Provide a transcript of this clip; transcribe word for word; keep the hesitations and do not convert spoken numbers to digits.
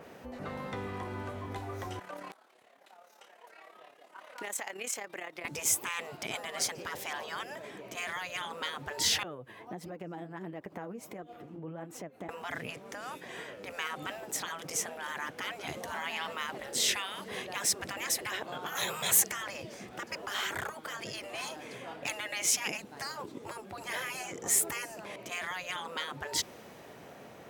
Nah, saat ini saya berada di stand di Indonesian Pavilion di Royal Melbourne Show. Nah, sebagaimana Anda ketahui, setiap bulan September itu di Melbourne selalu diselenggarakan yaitu Royal Melbourne Show yang sebetulnya sudah lama sekali. Tapi baru kali ini Indonesia itu mempunyai stand di Royal Melbourne Show.